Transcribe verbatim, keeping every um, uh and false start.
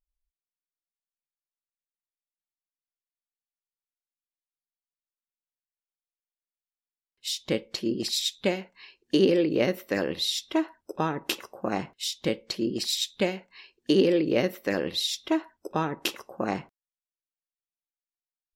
Štetiste iljethelste quatlque, štetiste iljethelste quatlque.